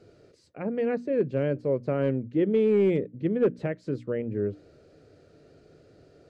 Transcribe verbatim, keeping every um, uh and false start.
I mean, I say the Giants all the time. Give me, give me the Texas Rangers.